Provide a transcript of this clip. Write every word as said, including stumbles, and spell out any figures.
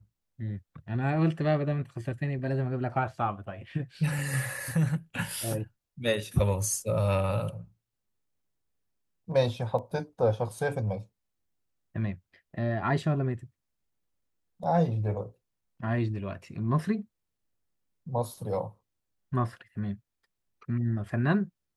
مم. انا قلت بقى بدل ما انت خسرتني يبقى لازم اجيب لك واحد صعب طيب. طيب. ماشي خلاص آه... ماشي، حطيت شخصية في دماغي. تمام. آه عايشة ولا ميتة؟ عايش دلوقتي. عايش دلوقتي. مصري؟ مصري اه. مصري تمام. مم. فنان؟